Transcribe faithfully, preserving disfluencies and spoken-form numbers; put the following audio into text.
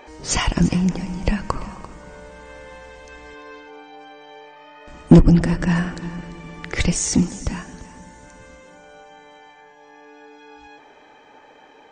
사람의 인연이라고. 누군가가 그랬습니다.